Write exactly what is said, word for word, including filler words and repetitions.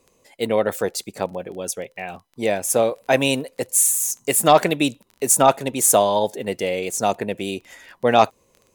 in order for it to become what it was right now. Yeah, so I mean, it's it's not going to be it's not going to be solved in a day. It's not going to be we're not